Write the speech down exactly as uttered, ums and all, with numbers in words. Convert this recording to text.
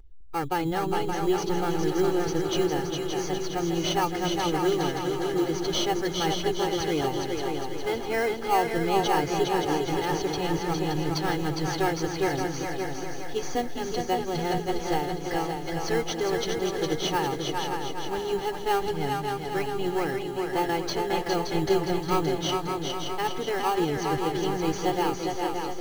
are by no means least among the rulers of Judah, since from you shall come a ruler, who is to shepherd my people Israel. Then Herod called the Magi secretly and ascertained from them the time of the star's appearance. He sent them to Bethlehem and said, Go, and search diligently for the child. When you have found him, bring me word, that I too may go and do him homage. After their audience with the king they set out.